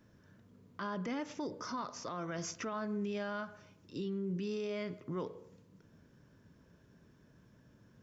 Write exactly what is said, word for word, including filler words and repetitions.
Are there food courts or restaurants near Imbiah Road?